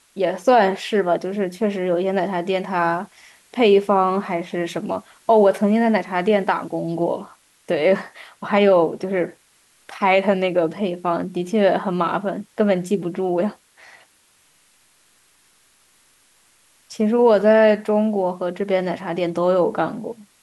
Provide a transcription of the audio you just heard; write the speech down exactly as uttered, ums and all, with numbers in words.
也算是吧，就是确实有一些奶茶店它配方还是什么。哦，我曾经在奶茶店打工过，对，我还有就是拍它那个配方，的确很麻烦，根本记不住呀。其实我在中国和这边奶茶店都有干过。